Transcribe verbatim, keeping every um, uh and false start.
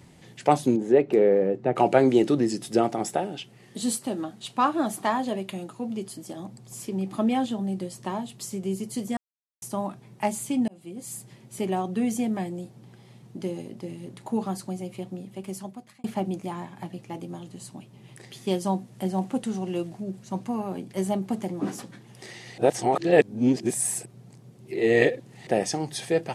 Je pense que tu me disais que tu accompagnes bientôt des étudiantes en stage. Justement. Je pars en stage avec un groupe d'étudiantes. C'est mes premières journées de stage. Puis c'est des étudiants qui sont assez novices. C'est leur deuxième année de, de, de cours en soins infirmiers. Fait qu'elles ne sont pas très familières avec la démarche de soins. Puis elles n'ont elles ont pas toujours le goût. Elles sont pas, elles n'aiment pas tellement ça. That's one. Que tu fais par